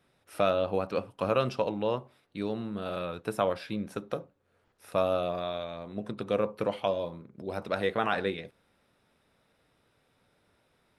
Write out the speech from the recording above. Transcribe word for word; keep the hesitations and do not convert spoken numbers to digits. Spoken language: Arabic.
فهو هتبقى في القاهرة إن شاء الله يوم آه، تسعة وعشرين ستة. فممكن تجرب تروحها، وهتبقى هي كمان عائلية.